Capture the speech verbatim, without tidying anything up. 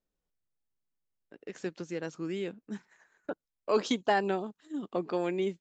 excepto si eras judío, o gitano, o comunista.